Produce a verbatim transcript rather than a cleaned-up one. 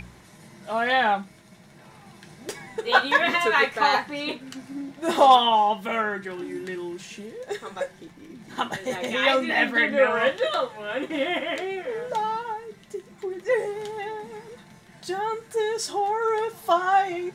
Oh yeah. Did you have my coffee? Oh, Virgil, you little shit. I'm about to keep you. He'll never do the original one. Light within. Junt is horrifying